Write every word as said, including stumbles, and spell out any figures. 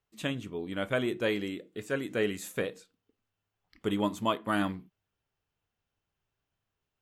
changeable. You know, if Elliot Daly, if Elliot Daly's fit, but he wants Mike Brown